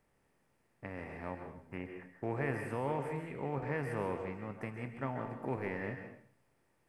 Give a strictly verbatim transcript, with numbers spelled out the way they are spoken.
É, realmente. Ou resolve ou resolve. Não tem nem pra onde correr, né?